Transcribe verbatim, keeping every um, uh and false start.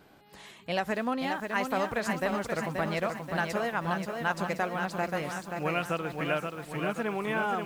En la ceremonia, en la ceremonia ha estado presente ha estado nuestro presente compañero, compañero Nacho de Gamón. Nacho, Nacho, ¿qué tal? Buenas tardes. Buenas tardes, Pilar. Fue una ceremonia